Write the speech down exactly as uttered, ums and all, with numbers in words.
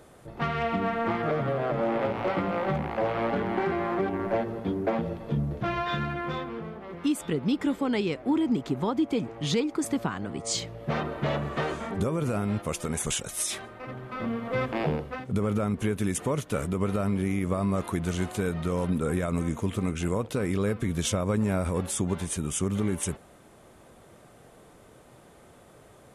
Ispred mikrofona je urednik i voditelj Željko Stefanović. Dobar dan, poštovani slušalci. Dobar dan, prijatelji sporta, dobar dan i vama koji držite do javnog i kulturnog života i lepih dešavanja od Subotice do Surdulice.